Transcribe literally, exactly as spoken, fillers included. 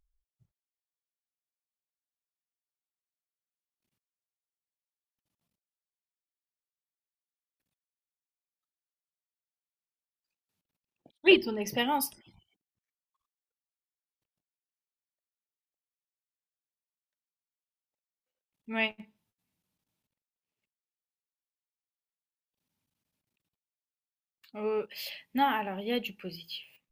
Oui, ton expérience. Ouais. Euh, non, alors il y a du positif.